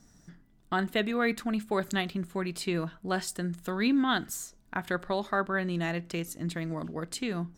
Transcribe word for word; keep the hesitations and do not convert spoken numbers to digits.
On February twenty-fourth, nineteen forty-two, less than three months after Pearl Harbor and the United States entering World War Two,